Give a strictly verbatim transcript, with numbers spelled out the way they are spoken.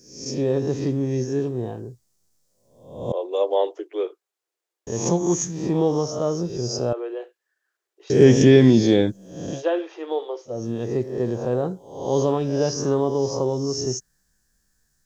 Evde filmi izlerim yani. Allah mantıklı. Yani çok uç bir film olması lazım ki mesela böyle. İşte ekleyemeyeceğin. Güzel bir film olması lazım, efektleri falan. O zaman gider sinemada o salonda ses